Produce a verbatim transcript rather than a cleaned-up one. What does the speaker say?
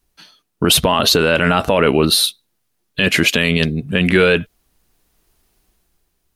response to that. And I thought it was interesting and, and good.